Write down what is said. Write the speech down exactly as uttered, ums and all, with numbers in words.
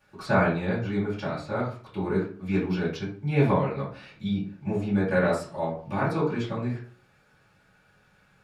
Paradoksalnie żyjemy w czasach, w których wielu rzeczy nie wolno. I mówimy teraz o bardzo określonych